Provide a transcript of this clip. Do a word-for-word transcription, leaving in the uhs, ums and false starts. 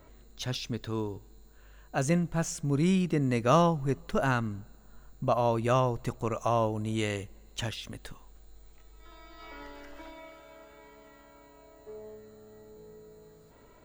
چشم تو. از این پس مرید نگاه توام با آیات قرآنی چشم تو.